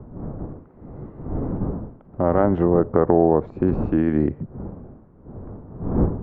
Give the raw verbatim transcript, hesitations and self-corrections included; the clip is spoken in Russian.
оранжевая корова все серии.